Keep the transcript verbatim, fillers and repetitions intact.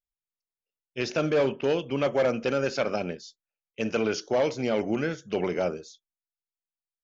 És també autor d'una quarantena de sardanes, entre les quals n'hi ha algunes d'obligades.